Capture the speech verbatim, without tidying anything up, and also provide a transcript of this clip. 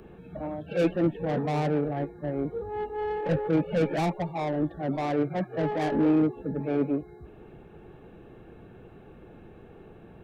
uh, take into our body, like say, if we take alcohol into our body, what does that mean to the baby?